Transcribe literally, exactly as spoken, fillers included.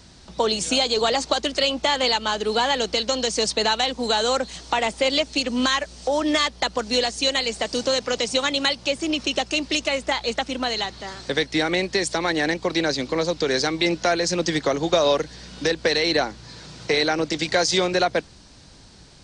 La policía llegó a las cuatro y treinta de la madrugada al hotel donde se hospedaba el jugador para hacerle firmar un acta por violación al Estatuto de Protección Animal. ¿Qué significa, qué implica esta, esta firma del acta? Efectivamente, esta mañana en coordinación con las autoridades ambientales se notificó al jugador del Pereira eh, la notificación de la persona